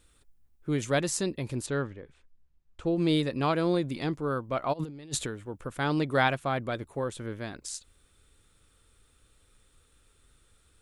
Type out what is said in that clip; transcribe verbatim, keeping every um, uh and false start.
who is reticent and conservative, told me that not only the emperor but all the ministers were profoundly gratified by the course of events.